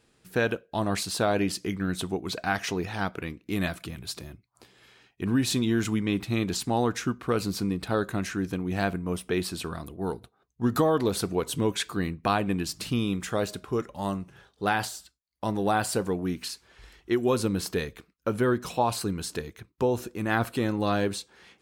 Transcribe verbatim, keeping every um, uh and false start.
fed on our society's ignorance of what was actually happening in Afghanistan. In recent years, we maintained a smaller troop presence in the entire country than we have in most bases around the world. Regardless of what smokescreen Biden and his team tries to put on last on the last several weeks, it was a mistake, a very costly mistake, both in Afghan lives